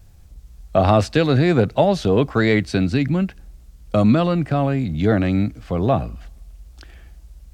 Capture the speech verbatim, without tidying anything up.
A hostility that also creates in Siegmund a melancholy yearning for love.